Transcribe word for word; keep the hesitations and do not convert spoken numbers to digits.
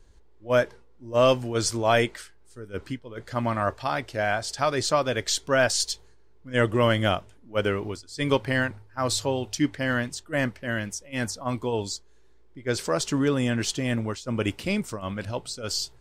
what love was like for the people that come on our podcast, how they saw that expressed when they were growing up, whether it was a single-parent household, two parents, grandparents, aunts, uncles, because for us to really understand where somebody came from, it helps us